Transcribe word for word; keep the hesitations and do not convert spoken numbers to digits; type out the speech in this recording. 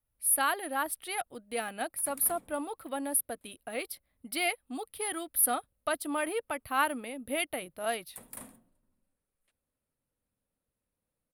साल राष्ट्रीय उद्यानक सबसँ प्रमुख वनस्पति अछि जे मुख्य रूपसँ पचमढ़ी पठारमे भेटैत अछि।